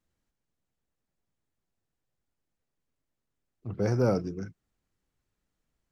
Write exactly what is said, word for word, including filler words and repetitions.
Verdade, né?